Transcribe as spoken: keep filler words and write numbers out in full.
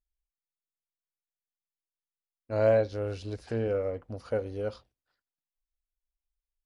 Ouais, je, je l'ai fait euh, avec mon frère hier.